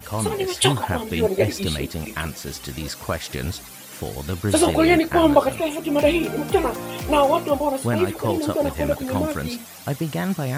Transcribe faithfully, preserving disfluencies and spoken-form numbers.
Economists who have been estimating answers to these questions for the Brazilian Amazon. When I caught up with him at the conference, I began by